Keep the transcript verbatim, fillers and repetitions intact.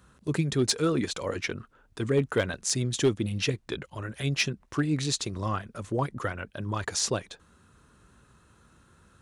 Looking to its earliest origin, the red granite seems to have been injected on an ancient pre-existing line of white granite and mica slate.